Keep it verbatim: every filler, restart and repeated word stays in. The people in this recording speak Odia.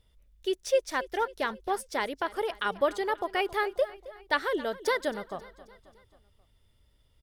କିଛି ଛାତ୍ର କ୍ୟାମ୍ପସ୍ ଚାରିପାଖରେ ଆବର୍ଜନା ପକାଇଥାନ୍ତି, ତାହା ଲଜ୍ଜାଜନକ।